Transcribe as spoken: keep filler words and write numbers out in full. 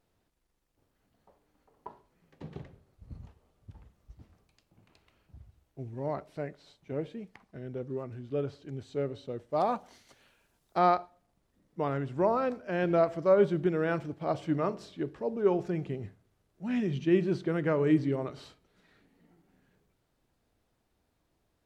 All right, thanks, Josie, and everyone who's led us in this service so far. Uh, my name is Ryan, and uh, for those who've been around for the past few months, you're probably all thinking, when is Jesus going to go easy on us?